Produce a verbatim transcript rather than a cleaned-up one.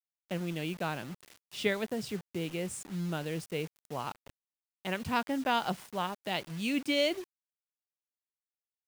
and we know you got them. Share with us your biggest Mother's Day flop. And I'm talking about a flop that you did